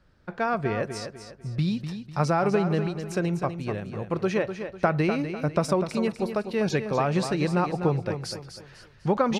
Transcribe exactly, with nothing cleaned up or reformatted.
Jaká věc být a zároveň nebýt cenným papírem. Jo? Protože tady ta soudkyně v podstatě řekla, že se jedná o kontext. V okamžiku,